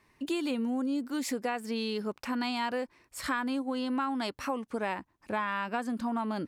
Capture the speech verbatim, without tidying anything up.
गेलेमुनि गोसो गाज्रि होबथानाय आरो सानै हयै मावनाय फाउलफोरा रागा जोंथावनामोन!